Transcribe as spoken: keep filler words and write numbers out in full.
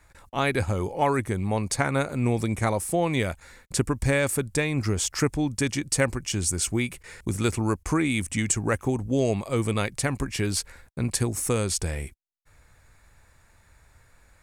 Idaho, Oregon, Montana, and Northern California to prepare for dangerous triple-digit temperatures this week, with little reprieve due to record warm overnight temperatures until Thursday.